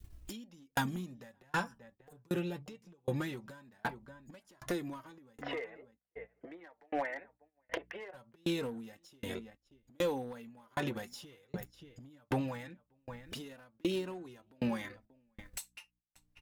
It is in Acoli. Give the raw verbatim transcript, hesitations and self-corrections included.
Idi Amin Dada obedo ladit lobo me Uganda me cate i mwaka liw acel mia abongwen ki piero abiro wi acel me owa i mwaka liw acel mia abongwen piero abiro wi abongwen